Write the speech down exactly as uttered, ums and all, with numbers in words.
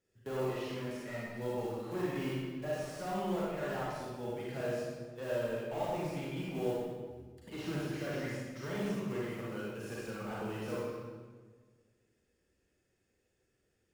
bill issuance and global liquidity, that's somewhat paradoxical because uh, all things being equal, issuance of treasuries drains liquidity from the, the system, I believe. So